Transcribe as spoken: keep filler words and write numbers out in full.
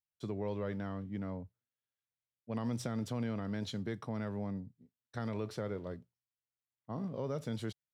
to the world right now. You know, when I'm in San Antonio and I mention Bitcoin, everyone kind of looks at it like, huh? Oh, that's interesting.